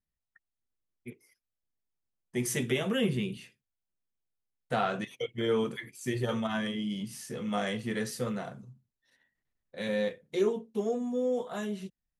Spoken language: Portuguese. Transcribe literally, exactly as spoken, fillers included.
Tem que ser bem abrangente. Tá, deixa eu ver outra que seja mais, mais direcionada. É, eu tomo as